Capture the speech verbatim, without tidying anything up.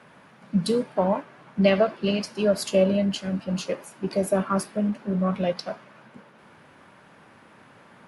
Dupont never played the Australian Championships because her husband would not let her.